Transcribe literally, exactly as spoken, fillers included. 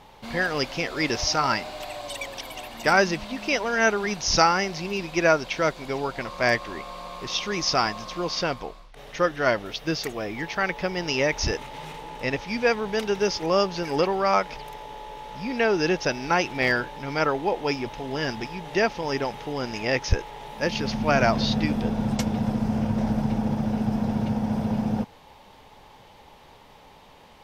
apparently can't read a sign. Guys, if you can't learn how to read signs, you need to get out of the truck and go work in a factory. It's street signs. It's real simple. Truck drivers, this away. You're trying to come in the exit. And if you've ever been to this Love's in Little Rock, you know that it's a nightmare no matter what way you pull in, but you definitely don't pull in the exit. That's just flat out stupid.